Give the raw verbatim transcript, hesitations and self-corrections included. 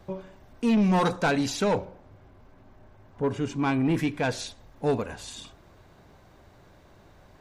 inmortalizó por sus magníficas obras.